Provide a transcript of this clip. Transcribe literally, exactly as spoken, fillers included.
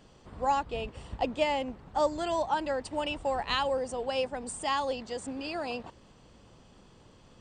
rocking. Again, a little under twenty-four hours away from Sally, just nearing